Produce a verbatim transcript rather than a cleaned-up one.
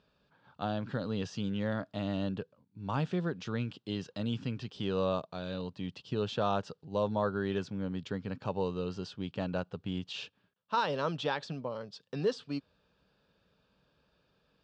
I'm currently a senior, and my favorite drink is anything tequila. I'll do tequila shots, love margaritas. I'm going to be drinking a couple of those this weekend at the beach. Hi, and I'm Jackson Barnes, and this week